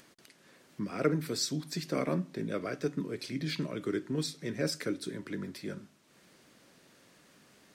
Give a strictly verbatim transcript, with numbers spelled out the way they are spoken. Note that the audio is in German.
Marvin versucht sich daran, den erweiterten euklidischen Algorithmus in Haskell zu implementieren.